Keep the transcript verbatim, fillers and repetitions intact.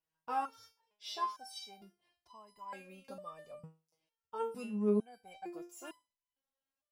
ach seachas sin tá gairí go mailim. An bhfuil rún ar bith agatsa?